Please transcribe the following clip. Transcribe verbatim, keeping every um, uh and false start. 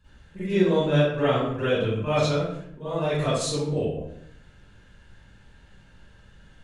Begin on that brown bread and butter while I cut some more.